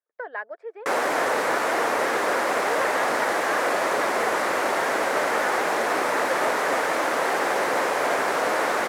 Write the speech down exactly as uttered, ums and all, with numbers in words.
ତ ଲାଗୁଛି ଯେ